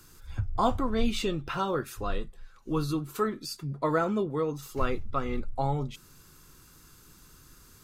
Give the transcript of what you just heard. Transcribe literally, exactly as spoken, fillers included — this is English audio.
Operation Power Flight was the first around-the-world flight by an all